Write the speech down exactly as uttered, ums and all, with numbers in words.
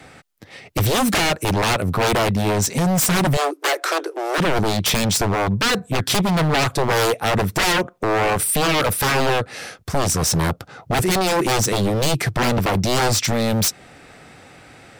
If you've got a lot of great ideas inside of you that could literally change the world, but you're keeping them locked away out of doubt or fear of failure, please listen up. Within you is a unique blend of ideas, dreams,